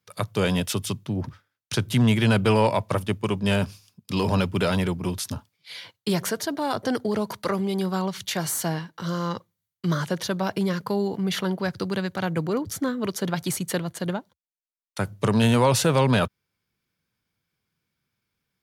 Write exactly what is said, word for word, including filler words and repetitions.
a to je něco, co tu předtím nikdy nebylo a pravděpodobně dlouho nebude ani do budoucna. Jak se třeba ten úrok proměňoval v čase? A máte třeba i nějakou myšlenku, jak to bude vypadat do budoucna v roce dva tisíce dvacet dva? Tak proměňoval se velmi.